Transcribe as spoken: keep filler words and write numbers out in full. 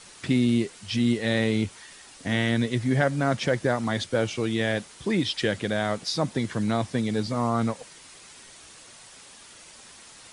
P G A. And if you have not checked out my special yet, please check it out. Something from Nothing. It is on